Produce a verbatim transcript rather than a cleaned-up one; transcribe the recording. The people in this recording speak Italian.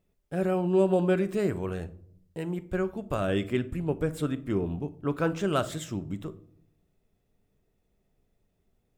Era un uomo meritevole e mi preoccupai che il primo pezzo di piombo lo cancellasse subito.